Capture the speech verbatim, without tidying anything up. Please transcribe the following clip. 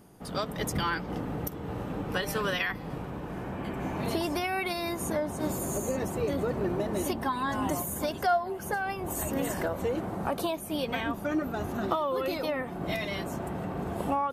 Oh, it's gone. But it's over there. See, there it is. There's this. We're gonna see it good in a minute. It's gone. The sicko sign. Cisco. See? I can't see it now. Right in front of us, honey. Oh, look right there. There it is. Well,